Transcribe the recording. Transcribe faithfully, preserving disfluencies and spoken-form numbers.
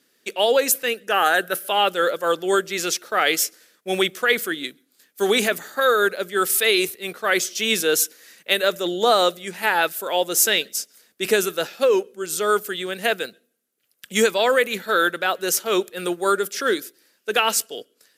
We always thank God, the Father of our Lord Jesus Christ, when we pray for you. For we have heard of your faith in Christ Jesus and of the love you have for all the saints, because of the hope reserved for you in heaven. You have already heard about this hope in the word of truth, the gospel,